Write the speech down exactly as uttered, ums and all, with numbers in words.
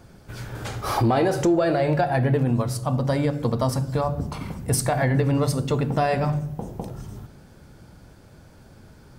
Minus two by nine का additive inverse, अब बताइए, अब तो बता सकते हो आप। इसका एडिटिव इनवर्स बच्चों कितना आएगा?